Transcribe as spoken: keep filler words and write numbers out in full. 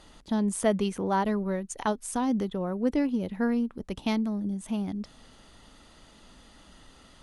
John said these latter words outside the door, whither he had hurried with the candle in his hand.